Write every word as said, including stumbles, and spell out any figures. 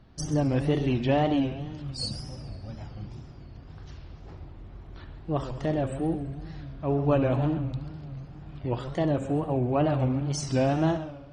أسلم في الرجال واختلفوا أولهم واختلفوا أولهم إسلاما